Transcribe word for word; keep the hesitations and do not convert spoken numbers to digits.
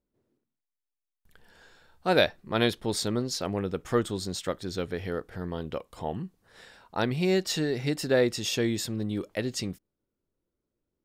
Hi there, my name is Paul Simmons. I'm one of the Pro Tools instructors over here at Pyramine dot com. I'm here to here today to show you some of the new editing